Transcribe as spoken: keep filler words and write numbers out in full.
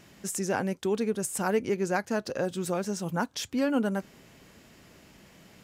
es diese Anekdote gibt, dass Zadek ihr gesagt hat, äh, du sollst das doch nackt spielen und dann hat